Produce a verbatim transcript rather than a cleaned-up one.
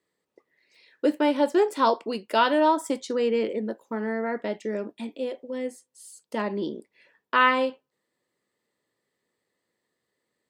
With my husband's help, we got it all situated in the corner of our bedroom, and it was stunning. I